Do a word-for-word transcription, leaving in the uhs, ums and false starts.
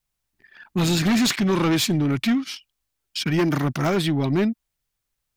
Les esglésies que no rebessin donatius serien reparades igualment.